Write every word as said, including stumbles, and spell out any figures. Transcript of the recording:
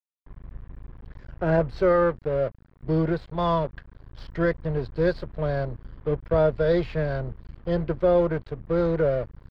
I observed the Buddhist monk, strict in his discipline, but privation, and devoted to Buddha,